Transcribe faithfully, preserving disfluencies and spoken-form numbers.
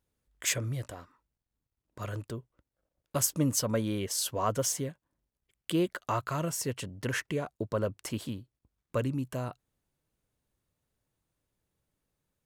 क्षम्यताम्, परन्तु अस्मिन् समये स्वादस्य, केक् आकारस्य च दृष्ट्या उपलब्धिः परिमिता।